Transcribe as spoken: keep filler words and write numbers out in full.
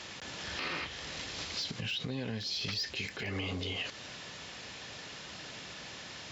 Смешные российские комедии.